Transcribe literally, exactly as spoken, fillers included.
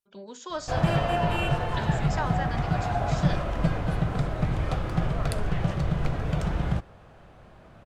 读硕士的学校在的那个城市。